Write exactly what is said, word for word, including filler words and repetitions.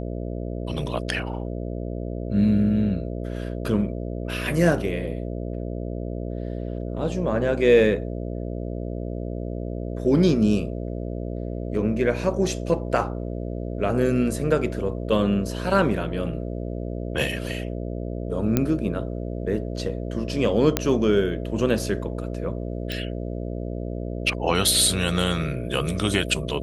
보는 것 같아요. 음, 그럼 만약에 아주 만약에 본인이 연기를 하고 싶었다라는 생각이 들었던 사람이라면 네네. 연극이나 매체 둘 중에 어느 쪽을 도전했을 것 같아요? 저였으면은 연극에 좀 더